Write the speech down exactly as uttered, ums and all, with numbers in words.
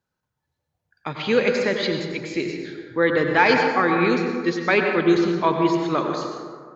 A few exceptions exist, where the dyes are used despite producing obvious flaws.